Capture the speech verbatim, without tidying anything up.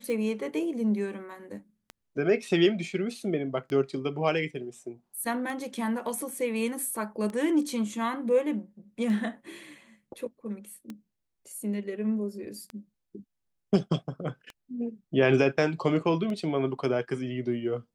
seviyede değildin diyorum ben de. Demek seviyemi düşürmüşsün benim bak dört yılda bu hale getirmişsin. Sen bence kendi asıl seviyeni sakladığın için şu an böyle çok komiksin. Sinirlerimi bozuyorsun. Yani zaten komik olduğum için bana bu kadar kız ilgi duyuyor.